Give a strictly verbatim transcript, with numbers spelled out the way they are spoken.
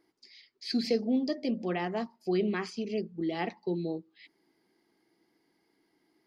Su segunda temporada fue más irregular como